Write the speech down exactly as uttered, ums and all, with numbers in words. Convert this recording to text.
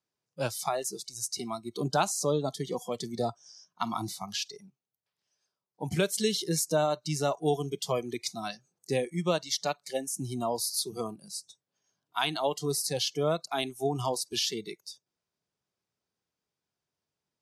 äh, falls es dieses Thema gibt. Und das soll natürlich auch heute wieder am Anfang stehen. Und plötzlich ist da dieser ohrenbetäubende Knall, der über die Stadtgrenzen hinaus zu hören ist. Ein Auto ist zerstört, ein Wohnhaus beschädigt.